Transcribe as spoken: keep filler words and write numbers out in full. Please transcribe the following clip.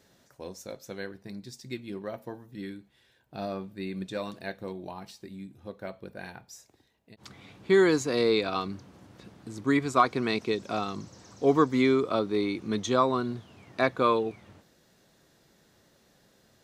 close-ups of everything, just to give you a rough overview of the Magellan Echo watch that you hook up with apps. Here is a, um, as brief as I can make it, um, overview of the Magellan Echo